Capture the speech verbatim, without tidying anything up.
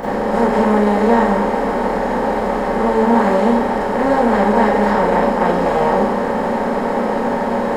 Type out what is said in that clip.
ถ้าทำอะไรยากรู้ไหมเรื่องนั้นกลายเป็นข่าวใหญ่ไปแล้ว